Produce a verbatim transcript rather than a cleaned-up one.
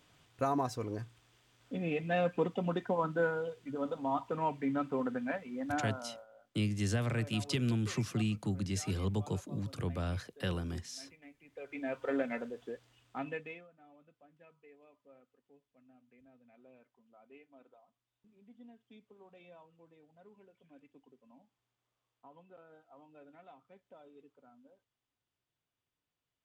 ராமா சொல்லுங்க. இது என்ன பொறுத்த முடிக்க வந்து இது வந்து மாத்தணும் அப்படின்னு தான் தோணுதுங்க. ஏன்னா niekde zavretý v temnom šuflíku, kde si hlboko v útrobách el em es. Nineteen thirteen ஏப்ரல்ல நடந்துச்சு. அந்த டேவை நான் வந்து பஞ்சாப் டேவா ப்ரப்போஸ் பண்ணேன் அப்படின்னா அது நல்லா இருக்குங்களா? அதே மாதிரி தான் இண்டிஜினஸ் பீப்புளுடைய அவங்களுடைய உணர்வுகளுக்கு மதிப்பு கொடுக்கணும். அவங்க அவங்க அதனால அஃபெக்ட் ஆகியிருக்கிறாங்க.